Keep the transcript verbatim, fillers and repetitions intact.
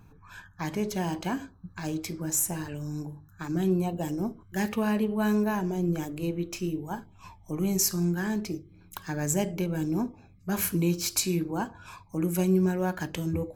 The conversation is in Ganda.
ate taata ayitibwa Ssaalongo. Amannya gano gatwalibwa ng'amannya ag'ebitiibwa olw'ensonga nti abazadde bano bafuna ekitiibwa oluvannyuma lwa Katonda